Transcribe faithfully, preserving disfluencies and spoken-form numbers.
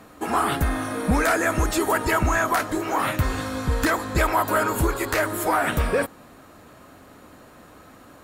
Mulale muchi wote mwe batumwa. Te moi kwenu futi te kufwa.